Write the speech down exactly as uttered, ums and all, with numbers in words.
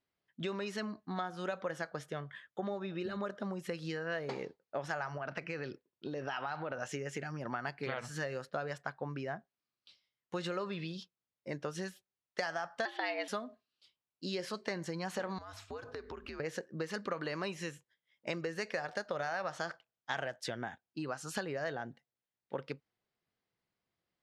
Yo me hice más dura por esa cuestión. Como viví la muerte muy seguida de... O sea, la muerte que de, le daba, por así decir, a mi hermana, que claro. gracias a Dios todavía está con vida. Pues yo lo viví. Entonces te adaptas a eso y eso te enseña a ser más fuerte porque ves, ves el problema y dices, en vez de quedarte atorada, vas a, a reaccionar y vas a salir adelante. Porque